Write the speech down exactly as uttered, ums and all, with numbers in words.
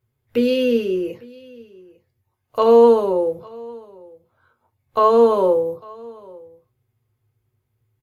B O O